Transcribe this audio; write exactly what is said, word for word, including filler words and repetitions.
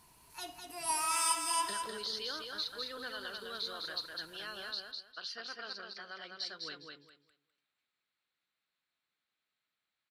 La comissió escull una de les dues obres premiades per ser representada l'any següent.